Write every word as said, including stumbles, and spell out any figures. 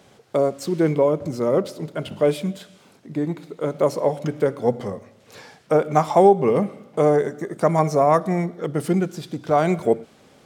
äh, zu den Leuten selbst und entsprechend ging äh, das auch mit der Gruppe. Äh, nach Haube, äh, kann man sagen, befindet sich die Kleingruppe.